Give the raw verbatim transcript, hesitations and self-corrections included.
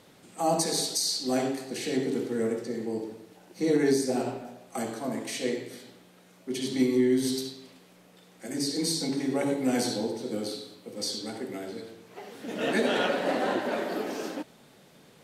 Artists like the shape of the periodic table. Here is that iconic shape, which is being used, and it's instantly recognizable to those of us who recognize it.